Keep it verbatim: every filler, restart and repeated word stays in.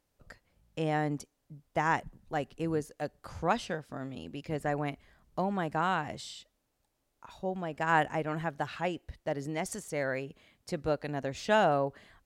And that, like, it was a crusher for me because I went, oh my gosh, oh my God, I don't have the hype that is necessary to book another show.